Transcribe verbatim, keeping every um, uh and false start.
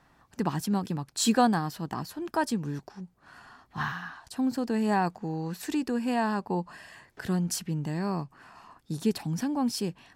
근데 마지막에 막 쥐가 나서 나 손까지 물고 와, 청소도 해야 하고 수리도 해야 하고 그런 집인데요. 이게 정상광 씨의